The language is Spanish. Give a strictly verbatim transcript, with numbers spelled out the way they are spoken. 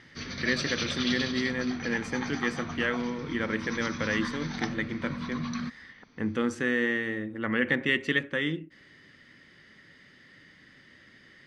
trece, catorce millones viven en, en el centro, que es Santiago y la región de Valparaíso, que es la quinta región. Entonces, la mayor cantidad de Chile está ahí.